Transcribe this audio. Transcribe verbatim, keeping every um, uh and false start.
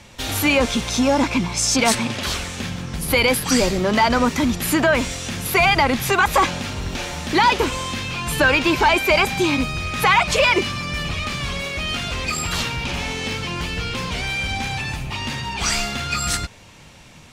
強き清らかなる調べり、セレスティアルの名のもとに集え聖なる翼。ライトソリディファイセレスティアルザラキエル。